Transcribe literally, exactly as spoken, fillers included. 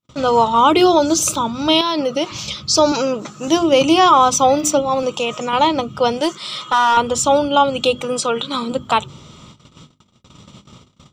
அந்த ஆடியோ வந்து செம்மையாக இருந்தது. ஸோ இது வெளியே சவுண்ட்ஸ் எல்லாம் வந்து கேட்டனால எனக்கு வந்து அந்த சவுண்ட்லாம் வந்து கேட்குதுன்னு சொல்லிட்டு நான் வந்து கட்